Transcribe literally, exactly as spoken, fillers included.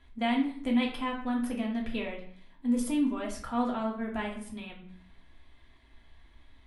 Then the nightcap once again appeared, and the same voice called Oliver by his name.